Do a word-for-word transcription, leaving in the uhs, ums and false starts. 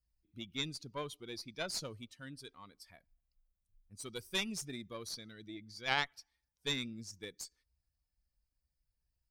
begins to boast, but as he does so, he turns it on its head. And so the things that he boasts in are the exact things that